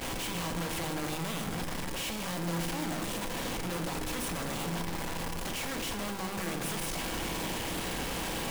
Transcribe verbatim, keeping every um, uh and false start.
She had no family name. She had no family, no baptismal name. The church no longer existed.